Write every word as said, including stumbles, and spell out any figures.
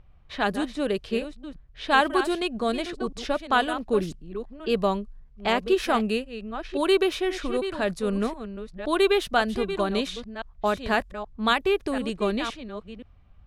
সাযুজ্য রেখে সার্বজনিক গণেশ উৎসব পালন করি এবং একই সঙ্গে পরিবেশের সুরক্ষার জন্য পরিবেশ বান্ধব গণেশ অর্থাৎ মাটির তৈরি গণেশ